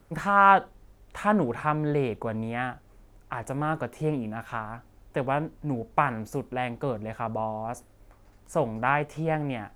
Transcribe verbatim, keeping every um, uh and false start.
ถ้าถ้าหนูทำเลทกว่านี้อาจจะมากกว่าเที่ยงอีกนะคะแต่ว่าหนูปั่นสุดแรงเกิดเลยค่ะบอสส่งได้เที่ยงเนี่ย